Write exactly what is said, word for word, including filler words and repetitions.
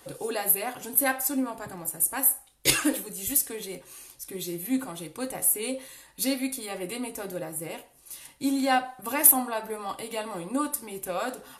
au laser. Je ne sais absolument pas comment ça se passe. Je vous dis juste que j'ai, ce que j'ai vu quand j'ai potassé. J'ai vu qu'il y avait des méthodes au laser. Il y a vraisemblablement également une autre méthode.